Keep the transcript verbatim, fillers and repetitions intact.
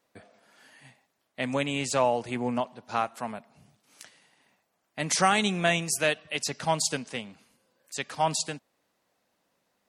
and when he is old, he will not depart from it. And training means that it's a constant thing. It's a constant